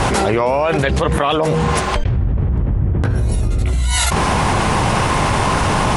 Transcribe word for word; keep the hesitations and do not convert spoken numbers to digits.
Ayun, network problem.